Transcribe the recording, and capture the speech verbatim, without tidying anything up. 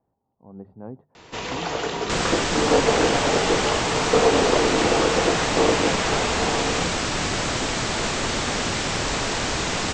on this note.